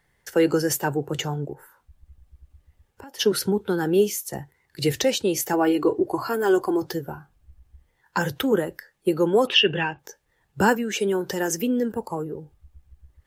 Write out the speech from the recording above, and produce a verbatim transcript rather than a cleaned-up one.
twojego zestawu pociągów. Patrzył smutno na miejsce, gdzie wcześniej stała jego ukochana lokomotywa. Arturek, jego młodszy brat, bawił się nią teraz w innym pokoju.